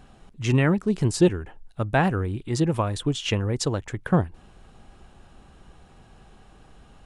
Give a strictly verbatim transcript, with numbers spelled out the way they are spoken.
Generically considered, a battery is a device which generates electric current.